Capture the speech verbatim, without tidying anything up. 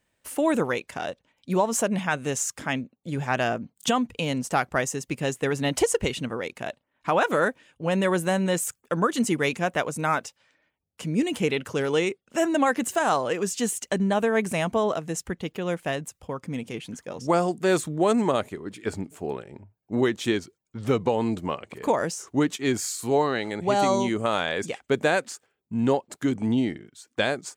for the rate cut, you all of a sudden had this kind, you had a jump in stock prices because there was an anticipation of a rate cut. However, when there was then this emergency rate cut that was not communicated clearly, then the markets fell. It was just another example of this particular Fed's poor communication skills. Well, there's one market which isn't falling, which is the bond market. Of course. Which is soaring and well, hitting new highs. Yeah. But that's not good news. That's